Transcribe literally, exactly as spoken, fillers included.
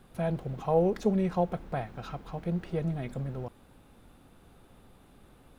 แฟนผมเขาช่วงนี้เขาแปลกๆอะครับเขาเพี้ยนๆยังไงก็ไม่รู้